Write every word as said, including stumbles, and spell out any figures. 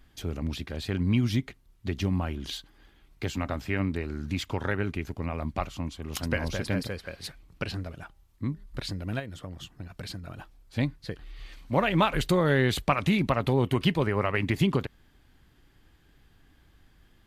de la música. Es el Music de John Miles, que es una canción del disco Rebel que hizo con Alan Parsons en los espera, años espera, setenta. Espera, espera, espera. Preséntamela. ¿Mm? Preséntamela y nos vamos. Venga, preséntamela. ¿Sí? Sí. Bueno, Aimar, esto es para ti y para todo tu equipo de Hora veinticinco.